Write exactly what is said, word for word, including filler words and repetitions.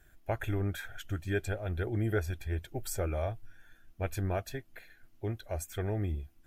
Backlund studierte an der Universität Uppsala Mathematik und Astronomie.